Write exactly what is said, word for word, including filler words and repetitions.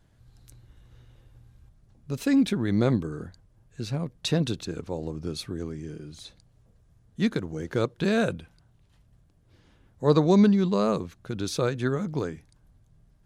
The thing to remember is how tentative all of this really is. You could wake up dead. Or the woman you love could decide you're ugly.